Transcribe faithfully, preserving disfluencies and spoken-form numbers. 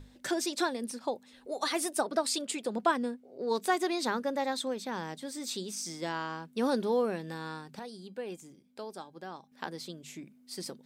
科系串联之后，我还是找不到兴趣，怎么办呢？我在这边想要跟大家说一下啦，就是其实啊，有很多人啊，他一辈子都找不到他的兴趣是什么。